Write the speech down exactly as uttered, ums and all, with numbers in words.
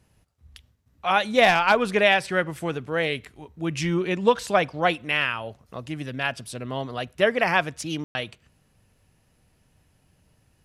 Uh, yeah, I was going to ask you right before the break, would you, it looks like right now, I'll give you the matchups in a moment, like they're going to have a team like